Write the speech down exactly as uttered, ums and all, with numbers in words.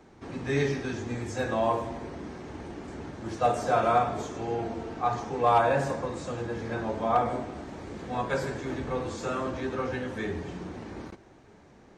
E desde dois mil e dezenove, o Estado do Ceará buscou articular essa produção de energia renovável com a perspectiva de produção de hidrogênio verde.